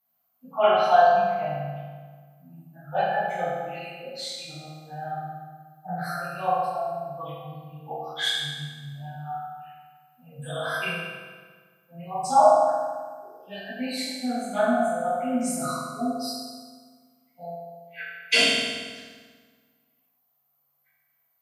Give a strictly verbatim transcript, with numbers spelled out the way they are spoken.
לכל אחד מכם, הרקע תרבותי ועשיר וההנחיות והמדברים לאורך השנים והדרכים. אני רוצה להקדיש את הזמן הזה רק להיזכרות,